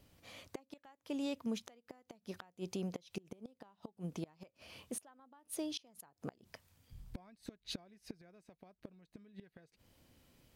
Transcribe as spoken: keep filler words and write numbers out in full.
तहकीकात के लिए एक मुश्तरका तहकीकाती टीम तश्कील देने का हुक्म दिया है। इस्लामाबाद से शहजाद मलिक। पाँच सौ चालीस से ज़्यादा सफ़ात पर मुश्तमिल ये फैसला